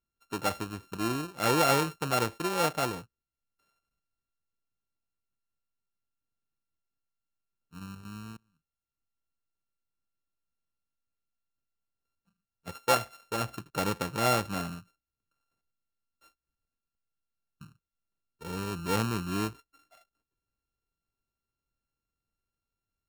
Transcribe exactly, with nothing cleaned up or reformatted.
Você gosta de frio. Aí, aí você mora é frio ou é calor? Hum, é forte, forte de quarenta graus, mano. Ô, Deus me livre.